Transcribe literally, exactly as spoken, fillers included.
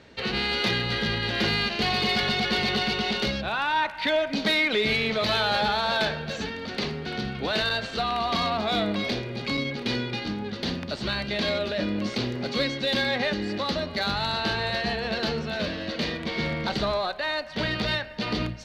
I couldn't believe my eyes when I saw her, a smacking her lips, a twisting her hips for the guys. I saw her dance with them,